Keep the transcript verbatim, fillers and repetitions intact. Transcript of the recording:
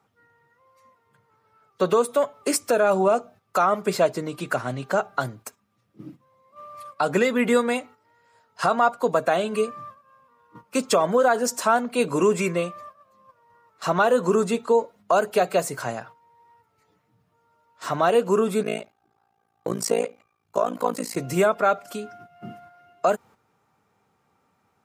तो दोस्तों, इस तरह हुआ कामपिशाचिनी की कहानी का अंत। अगले वीडियो में हम आपको बताएंगे कि चौमू राजस्थान के गुरुजी ने हमारे गुरुजी को और क्या क्या सिखाया। हमारे गुरुजी ने उनसे कौन कौन सी सिद्धियां प्राप्त की और